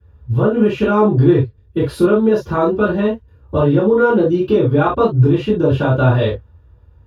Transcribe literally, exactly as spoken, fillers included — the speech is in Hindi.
वन विश्राम गृह एक सुरम्य स्थान पर है और यमुना नदी के व्यापक दृश्य दर्शाता है।